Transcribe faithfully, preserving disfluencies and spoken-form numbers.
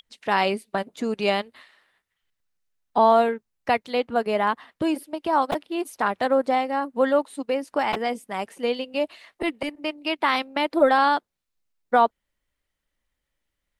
Fries, Manchurian और cutlet वगैरह। तो इसमें क्या होगा कि ये स्टार्टर हो जाएगा, वो लोग सुबह इसको एज अ स्नैक्स ले लेंगे। फिर दिन दिन के टाइम में थोड़ा